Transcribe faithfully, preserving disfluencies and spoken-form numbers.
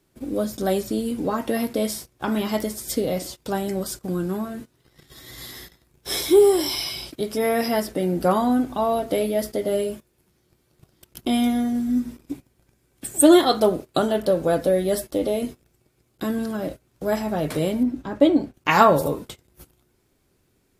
was lazy. Why do I have to, I mean, I had to explain what's going on. Your girl has been gone all day yesterday. And feeling of the, under the weather yesterday. I mean, like, where have I been? I've been out.